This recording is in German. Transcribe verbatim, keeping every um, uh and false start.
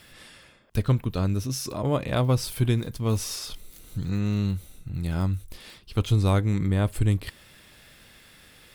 Der kommt gut an. Das ist aber eher was für den etwas, mh, ja, ich würde schon sagen, mehr für den